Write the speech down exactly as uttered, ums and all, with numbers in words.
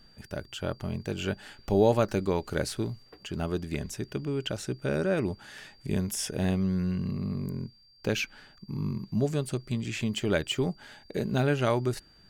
Tak, trzeba pamiętać, że połowa tego okresu, czy nawet więcej, to były czasy P R L u, więc em, też m, mówiąc o pięćdziesięcioleciu, należałoby w